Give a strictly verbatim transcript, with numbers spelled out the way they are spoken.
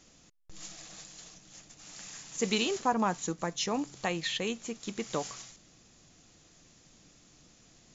Собери информацию, почем в тайшете кипяток.